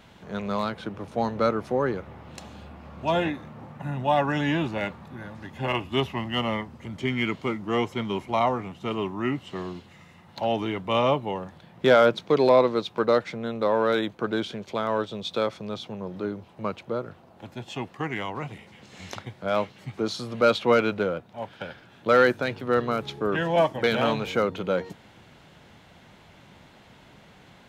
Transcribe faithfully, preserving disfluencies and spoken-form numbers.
and they'll actually perform better for you. Why, why really is that? You know, because this one's going to continue to put growth into the flowers instead of the roots, or all the above, or? Yeah, it's put a lot of its production into already producing flowers and stuff, and this one will do much better. But that's so pretty already. Well, this is the best way to do it. Okay. Larry, thank you very much for You're welcome, being John. on the show today.